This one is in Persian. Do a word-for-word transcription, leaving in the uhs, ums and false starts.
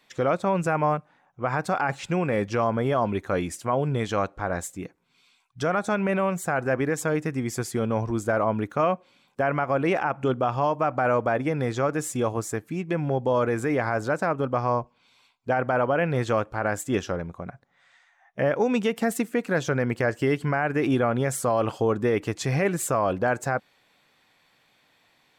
مشکلات اون زمان و حتی اکنون جامعه آمریکایی است و اون نژاد پرستیه. جاناتان منون، سردبیر سایت دویست و سی و نه روز در آمریکا، در مقاله عبدالبها و برابری نژاد سیاه و سفید به مبارزه حضرت عبدالبها در برابر نژاد پرستی اشاره میکنن. او میگه کسی فکرش رو نمیکرد که یک مرد ایرانی سال خورده که چهل سال در تب...